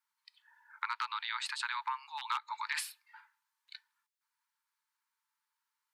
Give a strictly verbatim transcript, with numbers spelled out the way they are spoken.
あなたの利用した車両番号がここです。